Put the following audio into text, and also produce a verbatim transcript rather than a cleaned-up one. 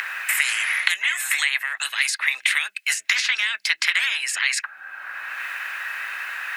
A new flavor of ice cream truck is dishing out to today's ice cream.